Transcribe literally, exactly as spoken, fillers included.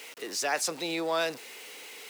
Is that something you want